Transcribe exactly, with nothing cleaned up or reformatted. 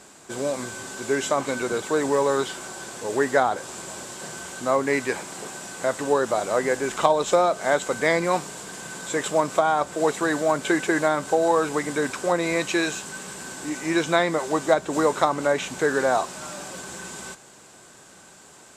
Wanting to do something to their three-wheelers, well, we got it. No need to have to worry about it. All you got to do is call us up, ask for Daniel, six one five, four three one, two two nine four. We can do twenty inches. You, you just name it, we've got the wheel combination figured out.